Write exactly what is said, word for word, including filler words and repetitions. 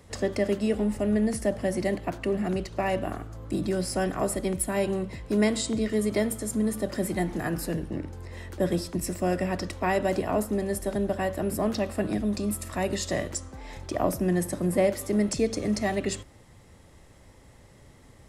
Tritt der Regierung von Ministerpräsident Abdulhamid bei war. Videos sollen außerdem zeigen, wie Menschen die Residenz des Ministerpräsidenten anzünden. Berichten zufolge hatte Dbeibah die Außenministerin bereits am Sonntag von ihrem Dienst freigestellt. Die Außenministerin selbst dementierte interne Gespräche.